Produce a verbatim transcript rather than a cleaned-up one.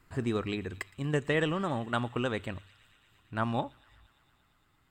தகுதி ஒரு லீடருக்கு. இந்த தேடலும் நம்ம நமக்குள்ளே வைக்கணும். நம்ம